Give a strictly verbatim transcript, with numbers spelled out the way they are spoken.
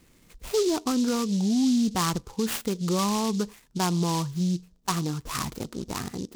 پوی آن را گویی بر پشت گاو و ماهی بنا کرده بودند.